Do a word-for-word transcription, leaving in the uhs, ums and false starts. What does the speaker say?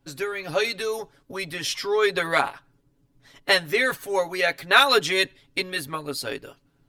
During Haidu, we destroy the Ra. And therefore, we acknowledge it in Mizmor L'Seidah.